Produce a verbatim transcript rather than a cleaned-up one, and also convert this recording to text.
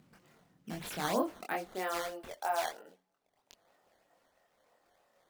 myself. I found um,